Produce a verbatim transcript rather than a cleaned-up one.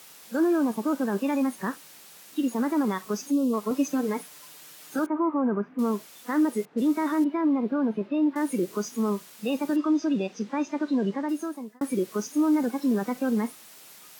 どのようなサポートが受けられますか？日々様々なご質問をお受けしております。操作方法のご質問、端末、プリンター版リターミナル等の設定に関するご質問、データ取り込み処理で失敗した時のリカバリ操作に関するご質問など多岐にわたっております。